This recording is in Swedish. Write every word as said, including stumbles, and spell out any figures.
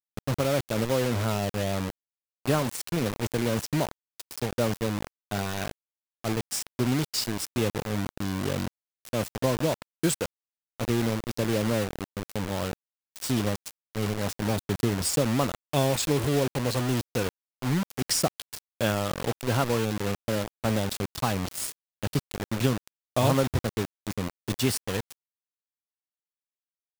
förra veckan, det var ju den här eh, granskningen av italiensk mat. Så den som eh, Alex Dominici skrev om i eh, Svenska Dagbladet. Just det. Att det är någon italienare som har synat den ganska matkultur med sömmarna. Ja, slår hål på en massa myter. Mm, exakt. Eh, och det här var ju ändå en Financial Times-artikel i grund. Ja. Han hade plockat ut liksom, the gist of it.